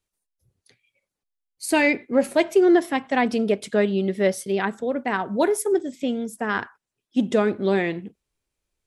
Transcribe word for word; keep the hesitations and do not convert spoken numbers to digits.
So reflecting on the fact that I didn't get to go to university, I thought about what are some of the things that you don't learn